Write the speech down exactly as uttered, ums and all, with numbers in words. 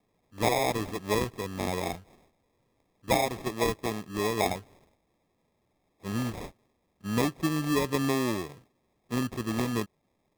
God is at work in my life. God is at work in your life. And He's making you ever more into the image